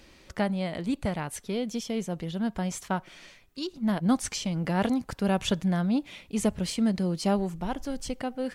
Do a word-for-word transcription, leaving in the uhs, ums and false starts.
Spotkanie literackie. Dzisiaj zabierzemy Państwa i na Noc Księgarni, która przed nami, i zaprosimy do udziału w bardzo ciekawych